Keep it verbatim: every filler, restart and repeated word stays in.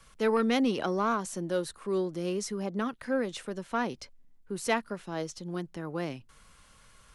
There were many, alas, in those cruel days who had not courage for the fight, who sacrificed and went their way.